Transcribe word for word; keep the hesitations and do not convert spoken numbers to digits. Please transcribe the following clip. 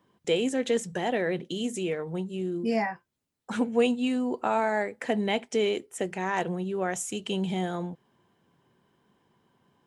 days are just better and easier when you yeah when you are connected to God, when you are seeking him.